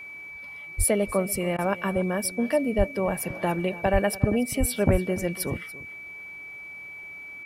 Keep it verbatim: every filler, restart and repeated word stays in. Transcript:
Se le consideraba además un candidato aceptable para las provincias rebeldes del sur.